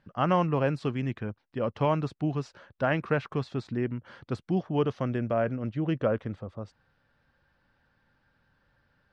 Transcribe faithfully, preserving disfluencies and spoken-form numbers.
Anna und Lorenzo Wienicke, die Autoren des Buches Dein Crashkurs fürs Leben. Das Buch wurde von den beiden und Juri Galkin verfasst.